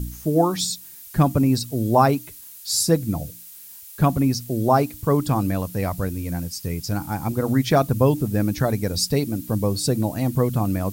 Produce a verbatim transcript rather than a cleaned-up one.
force companies like Signal, companies like Proton Mail, if they operate in the United States. And I, I'm going to reach out to both of them and try to get a statement from both Signal and Proton Mail